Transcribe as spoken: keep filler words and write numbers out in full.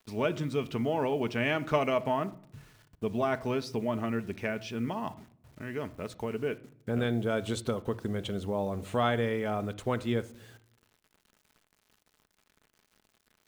Legends of Tomorrow, which I am caught up on. The Blacklist, The one hundred, The Catch, and Mom. There you go. That's quite a bit. And then uh, just to quickly mention as well, on Friday, on the twentieth,